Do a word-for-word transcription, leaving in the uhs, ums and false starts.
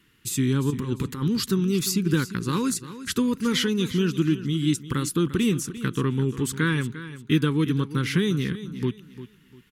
Профессию я выбрал потому, что мне всегда казалось, что в отношениях между людьми есть простой принцип, который мы упускаем, и доводим отношения, будь